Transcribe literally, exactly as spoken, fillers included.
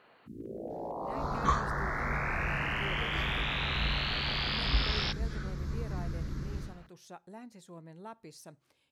Peltonoiden vieraiden niin sanotussa Länsi-Suomen Lapissa